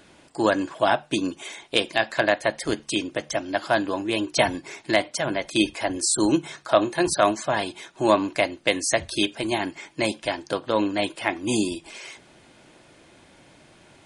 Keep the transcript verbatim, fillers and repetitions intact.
กวนหวาปิงเอกอัครราชทูตจีนประจำนครหลวงเวียงจันทน์และเจ้าหน้าที่ขั้นสูงของทั้งสองฝ่ายร่วมกันเป็นสักขีพยานในการตกลงในครั้งนี้